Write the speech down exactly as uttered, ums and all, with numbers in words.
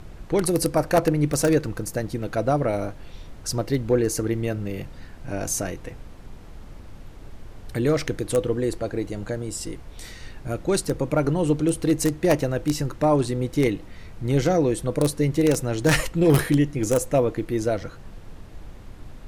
Пользоваться подкатами не по советам Константина Кадавра, а смотреть более современные э, сайты. Лёшка, пятьсот рублей с покрытием комиссии. Костя, по прогнозу плюс тридцать пять, а на писинг-паузе метель. Не жалуюсь, но просто интересно ждать новых летних заставок и пейзажах.